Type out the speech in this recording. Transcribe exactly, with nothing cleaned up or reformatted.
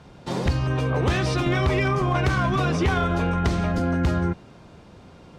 I wish I knew you when I was young.